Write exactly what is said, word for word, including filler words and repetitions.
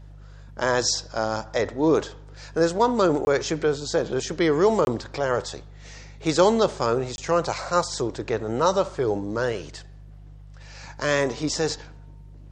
as uh, Ed would. And there's one moment where it should be, as I said, there should be a real moment of clarity. He's on the phone, he's trying to hustle to get another film made. And he says,